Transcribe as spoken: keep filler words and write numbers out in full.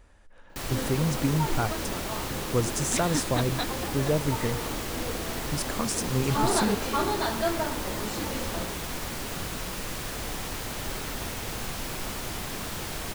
The things being packed was dissatisfied with everything. He was constantly in pursuit.